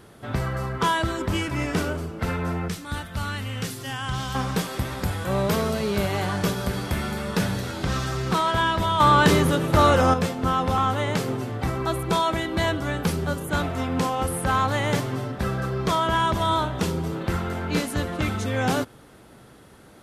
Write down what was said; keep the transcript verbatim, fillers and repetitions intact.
I will give you my finest hour. Oh yeah. All I want is a photo in my wallet, a small remembrance of something more solid. All I want is a picture of